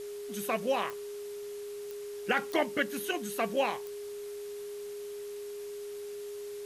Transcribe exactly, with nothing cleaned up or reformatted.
du savoir. La compétition du savoir.